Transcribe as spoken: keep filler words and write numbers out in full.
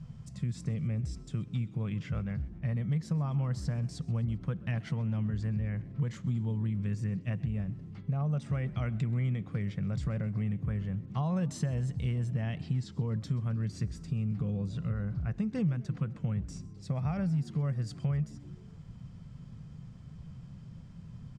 two statements to equal each other. And it makes a lot more sense when you put actual numbers in there, which we will revisit at the end. Now let's write our green equation. Let's write our green equation. All it says is that he scored two hundred sixteen goals, or I think they meant to put points. So how does he score his points?